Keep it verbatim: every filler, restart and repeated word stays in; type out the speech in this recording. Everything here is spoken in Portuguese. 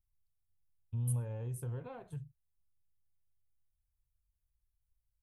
Hum, é, isso é verdade.